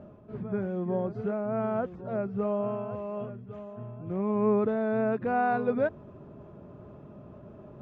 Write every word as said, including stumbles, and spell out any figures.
به واسط ازا نور قلب